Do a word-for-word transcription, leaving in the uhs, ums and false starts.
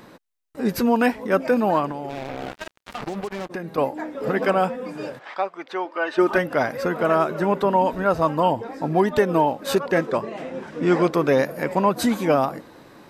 いつもねやってるのはあのぼんぼりの点灯、それから各町会商店会、それから地元の皆さんの模擬店の出店ということで、この地域が